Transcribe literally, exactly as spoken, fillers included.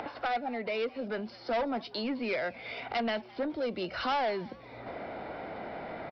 five hundred days has been so much easier, and that's simply because